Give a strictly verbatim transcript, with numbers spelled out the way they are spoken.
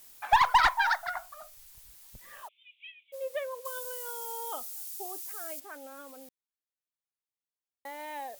ดีใจมากๆเลยอ่ะผู้ชายฉันนะมันแย่